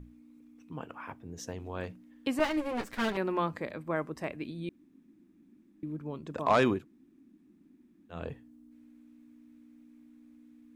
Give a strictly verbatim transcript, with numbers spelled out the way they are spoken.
might not happen the same way. Is there anything that's currently on the market of wearable tech that you you would want to buy? I would. No.